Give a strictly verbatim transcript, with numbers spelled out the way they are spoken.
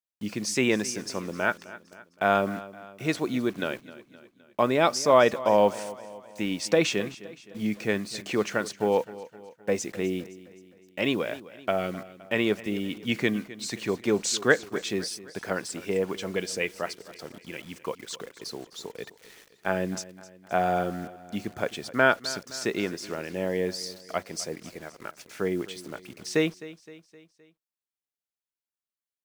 You can see Innocence on the map. Um, here's what you would know. On the outside of the station, you can secure transport basically anywhere. Um, any of the, you can secure guild script, which is the currency here, which I'm going to save for Aspect. You know, you've got your script, it's all sorted. And um, you can purchase maps of the city and the surrounding areas. I can say that you can have a map for free, which is the map you can see.